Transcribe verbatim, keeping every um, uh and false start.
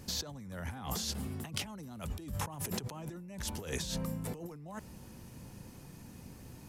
selling their house, and counting on a big profit to buy their next place. But when Mark